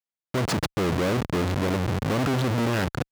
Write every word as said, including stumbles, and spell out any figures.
Once explored, life was one of the wonders of America.